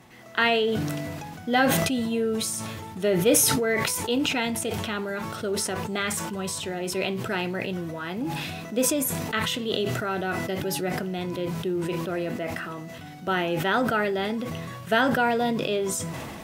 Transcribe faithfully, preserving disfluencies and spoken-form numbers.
I love to use the This Works In Transit Camera Close-Up Mask Moisturizer and Primer in one. This is actually a product that was recommended to Victoria Beckham by Val Garland. Val Garland is